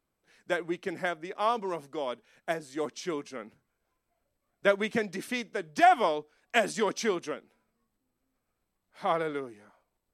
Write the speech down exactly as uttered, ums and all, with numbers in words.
that we can have the armor of God as your children, that we can defeat the devil as your children. Hallelujah.